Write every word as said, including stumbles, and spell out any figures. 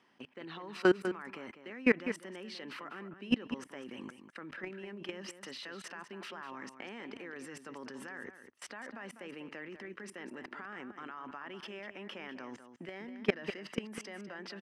Then Whole Foods Market. They're your destination for unbeatable savings. From premium gifts to show-stopping flowers and irresistible desserts. Start by saving thirty-three percent with Prime on all body care and candles. Then get a fifteen stem bunch of